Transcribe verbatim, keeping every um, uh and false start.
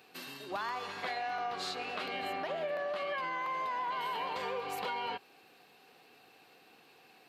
White girl, she's made